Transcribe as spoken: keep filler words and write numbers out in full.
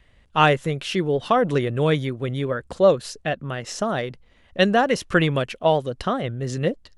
I think she will hardly annoy you when you are close at my side, and that is pretty much all the time, isn't it?